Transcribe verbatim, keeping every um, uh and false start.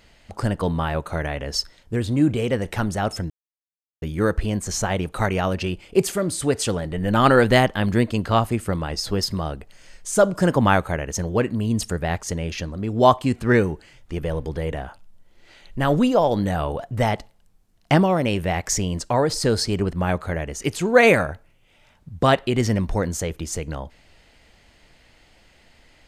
clinical myocarditis. There's new data that comes out from the European Society of Cardiology. It's from Switzerland, and in honor of that, I'm drinking coffee from my Swiss mug. Subclinical myocarditis and what it means for vaccination. Let me walk you through the available data. Now, we all know that mRNA vaccines are associated with myocarditis. It's rare, but it is an important safety signal.